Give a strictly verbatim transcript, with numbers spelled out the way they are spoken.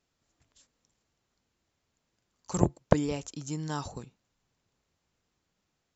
круг блядь иди нахуй